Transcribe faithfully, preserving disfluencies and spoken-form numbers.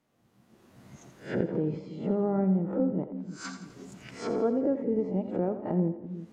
These sure are an improvement. So let me go through this next row and